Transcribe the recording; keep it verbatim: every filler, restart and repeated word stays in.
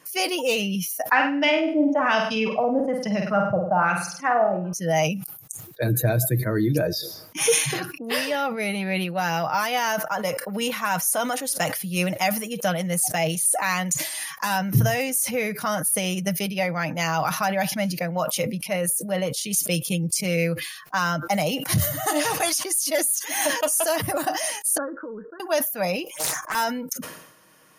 Finney, amazing to have you on the Sisterhood Club podcast. How are you today? Fantastic. How are you guys? We are really, really well. I have, look, we have so much respect for you and everything you've done in this space. And um, for those who can't see the video right now, I highly recommend you go and watch it because we're literally speaking to um, an ape, which is just so, so cool. So Web three. Um,